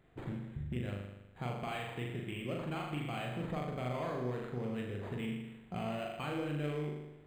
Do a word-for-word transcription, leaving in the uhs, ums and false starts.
you know, how biased they could be. Let's not be biased. Let's talk about our awards for Orlando City. Uh, I want to know